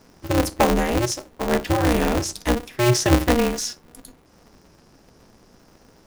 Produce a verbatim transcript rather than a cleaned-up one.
includes ballets, oratorios, and three symphonies.